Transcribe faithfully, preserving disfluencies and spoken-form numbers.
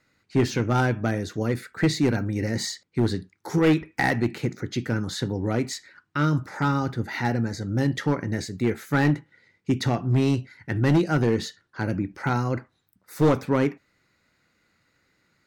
He is survived by his wife, Chrissy Ramirez. He was a great advocate for Chicano civil rights. I'm proud to have had him as a mentor and as a dear friend. He taught me and many others how to be proud, forthright,